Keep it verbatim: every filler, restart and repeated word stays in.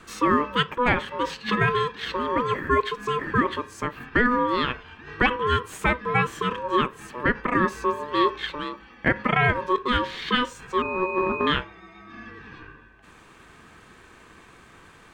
Все как наш бесчеловечный, мне хочется и хочется вполне поднять со дна сердец вопрос извечный о правде и о счастье в уме.